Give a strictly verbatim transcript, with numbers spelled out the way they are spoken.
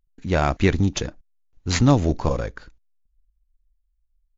Ja pierniczę. Znowu korek.